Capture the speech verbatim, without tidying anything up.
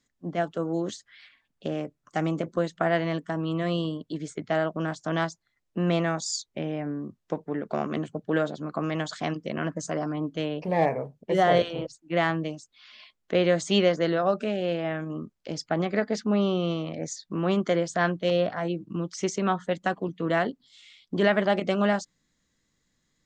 de autobús, eh, también te puedes parar en el camino y, y visitar algunas zonas menos, eh, populo- como menos populosas, con menos gente, no necesariamente Claro, exacto. ciudades grandes. Pero sí, desde luego que mm, España creo que es muy, es muy interesante, hay muchísima oferta cultural. Yo la verdad que tengo la